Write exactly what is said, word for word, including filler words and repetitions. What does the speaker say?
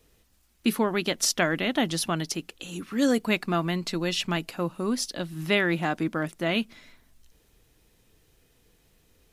Before we get started, I just want to take a really quick moment to wish my co-host a very happy birthday.